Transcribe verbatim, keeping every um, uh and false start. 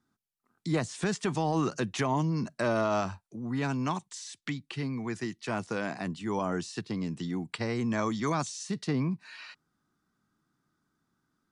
Yes, first of all, uh, John, uh, we are not speaking with each other and you are sitting in the U K. No, you are sitting